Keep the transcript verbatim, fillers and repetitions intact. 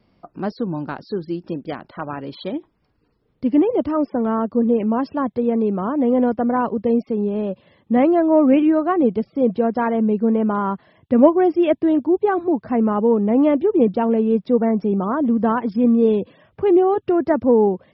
မဆုမွန်ကစုစည်းတင်ပြထားပါတယ်ရှင်ဒီကနေ့၂၀၁၅ခုနှစ်မတ်လ၁ရက်နေ့မှာနိုင်ငံတော်သမ္မတဦးသိန်းစိန်ရဲ့နိုင်ငံကိုရေဒီယိုကနေတဆင့်ပြောကြားတဲ့မိန့်ခွန်းထဲမှာဒီမိုကရေစီအသွင်ကူးပြောင်းမှုခိုင်မာဖို့နိုင်ငံပြုပြင်ပြောင်းလဲရေးကြိုးပမ်းချိန်မှာလူသားအရင်းမြစ်ဖွံ့ဖြိုးတိုးတက်ဖို့